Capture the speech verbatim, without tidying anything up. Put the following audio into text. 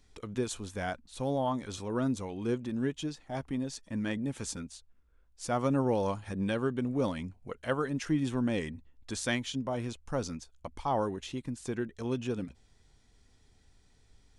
of this was that, so long as Lorenzo lived in riches, happiness, and magnificence, Savonarola had never been willing, whatever entreaties were made, to sanction by his presence a power which he considered illegitimate.